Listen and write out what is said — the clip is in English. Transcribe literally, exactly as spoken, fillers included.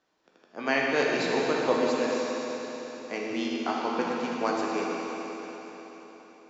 America is open for business, and we are competitive once again.